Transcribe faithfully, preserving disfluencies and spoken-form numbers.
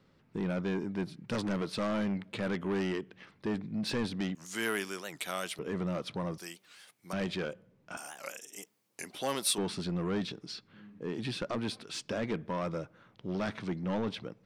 You know, it doesn't have its own category. It, there seems to be very little encouragement, even though it's one of the major uh, employment sources in the regions. It just, I'm just staggered by the lack of acknowledgement.